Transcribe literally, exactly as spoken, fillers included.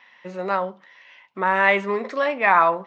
Não, mas muito legal.